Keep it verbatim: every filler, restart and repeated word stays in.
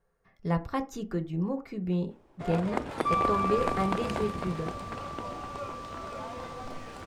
La pratique du mokume-gen est tombée en désuétude.